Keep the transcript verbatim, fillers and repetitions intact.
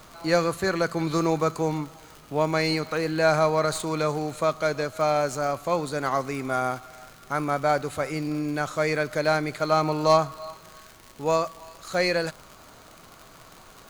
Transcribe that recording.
يغفر لكم ذنوبكم ومن يطع الله ورسوله فقد فاز فوزا عظيما. أما بعد فإن خير الكلام كلام الله وخير